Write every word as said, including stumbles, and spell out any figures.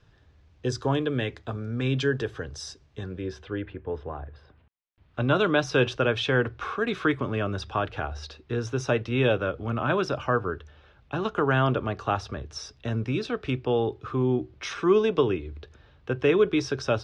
is going to make a major difference in these three people's lives. Another message that I've shared pretty frequently on this podcast is this idea that when I was at Harvard, I look around at my classmates, and these are people who truly believed that they would be successful